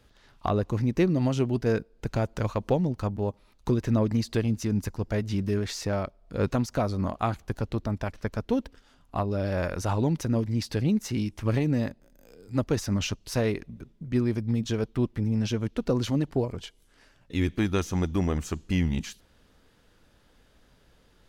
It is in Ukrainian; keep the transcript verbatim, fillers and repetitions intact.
Але когнітивно може бути така трохи помилка, бо коли ти на одній сторінці в енциклопедії дивишся, там сказано Арктика тут, Антарктика тут, але загалом це на одній сторінці, і тварини написано, що цей білий ведмідь живе тут, пінгвіни живуть тут, але ж вони поруч. І відповідно, що ми думаємо, що північ